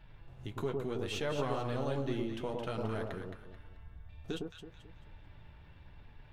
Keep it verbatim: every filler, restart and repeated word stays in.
equipped with a Chevron L M D twelve ton record. This